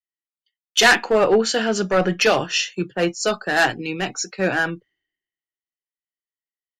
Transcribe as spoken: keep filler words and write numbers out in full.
Jacqua also has a brother Josh, who played soccer at New Mexico and